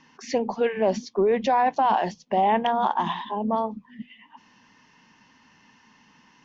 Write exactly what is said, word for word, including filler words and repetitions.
included a screwdriver, a spanner, a hammer.